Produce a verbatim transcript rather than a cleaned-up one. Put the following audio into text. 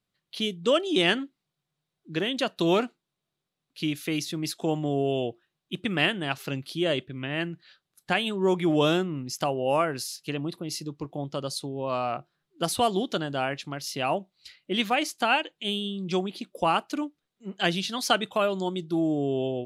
que Donnie Yen, grande ator, que fez filmes como Ip Man, né, a franquia Ip Man, tá em Rogue One, Star Wars, que ele é muito conhecido por conta da sua, da sua luta, né, da arte marcial. Ele vai estar em John Wick quatro. A gente não sabe qual é o nome do